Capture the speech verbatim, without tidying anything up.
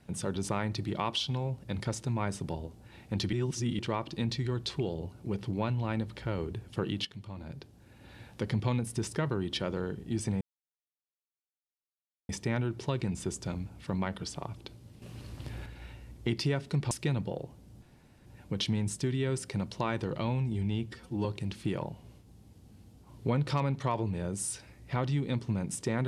are designed to be optional and customizable and to be easily dropped into your tool with one line of code for each component. The components discover each other using a standard plugin system from Microsoft. A T F components are skinnable, which means studios can apply their own unique look and feel. One common problem is, how do you implement standard